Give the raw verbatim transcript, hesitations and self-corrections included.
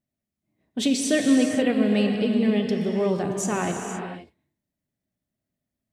Well, she certainly could have remained ignorant of the world outside.